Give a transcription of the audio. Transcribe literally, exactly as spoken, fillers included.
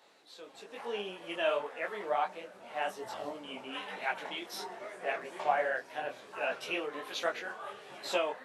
So typically, you know, every rocket has its own unique attributes that require kind of uh, tailored infrastructure. So